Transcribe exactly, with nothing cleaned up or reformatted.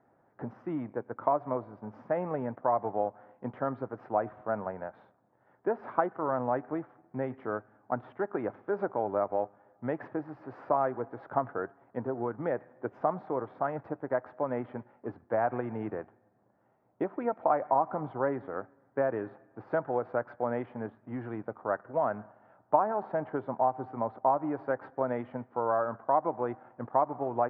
concede that the cosmos is insanely improbable in terms of its life friendliness. This hyper-unlikely nature, on strictly a physical level, makes physicists sigh with discomfort and to admit that some sort of scientific explanation is badly needed. If we apply Occam's razor, that is, the simplest explanation is usually the correct one, biocentrism offers the most obvious explanation for our improbably, improbable life